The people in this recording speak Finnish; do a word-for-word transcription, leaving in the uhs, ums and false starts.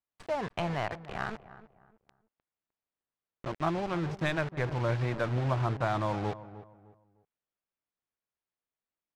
Sen energian. No, mä luulen, että se energia tulee siitä, että mullahan tää on ollut